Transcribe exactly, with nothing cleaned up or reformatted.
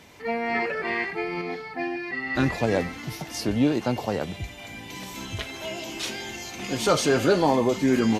Incroyable. Ce lieu est incroyable. Et ça, c'est vraiment la voiture de mon